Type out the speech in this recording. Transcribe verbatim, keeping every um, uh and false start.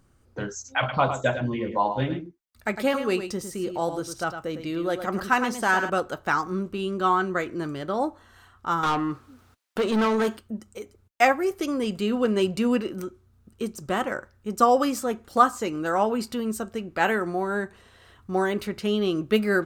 there's Epcot's definitely evolving. I can't, I can't wait, wait to see all the stuff, stuff they do. do. Like, like I'm, I'm kind of sad about the fountain being gone right in the middle. Um, but, you know, like, it, everything they do, when they do it, it, it's better. It's always, like, plussing. They're always doing something better, more more entertaining, bigger,